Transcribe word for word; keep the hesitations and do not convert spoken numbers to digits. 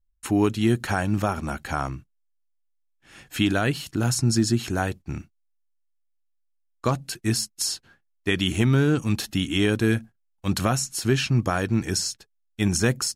vor dir kein Warner kam. Vielleicht lassen sie sich leiten. Gott ist's, der die Himmel und die Erde und was zwischen beiden ist, in sechs